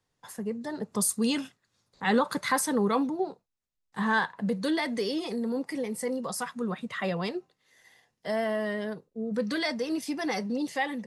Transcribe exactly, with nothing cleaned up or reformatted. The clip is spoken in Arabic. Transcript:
تحفة جدا التصوير. علاقة حسن ورامبو ها بتدل قد ايه ان ممكن الانسان يبقى صاحبه الوحيد حيوان. آه وبتدل قد ايه ان في بني ادمين فعلا